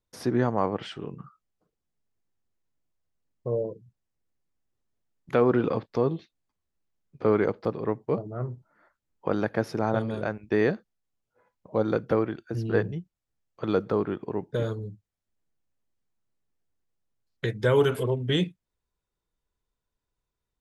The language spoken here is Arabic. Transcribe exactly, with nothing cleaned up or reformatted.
سيبيها مع برشلونة. اه. دوري الأبطال، دوري أبطال أوروبا، تمام. ولا كأس العالم تمام. للأندية، ولا الدوري مم. الأسباني، ولا الدوري الأوروبي؟ تمام. الدوري الأوروبي.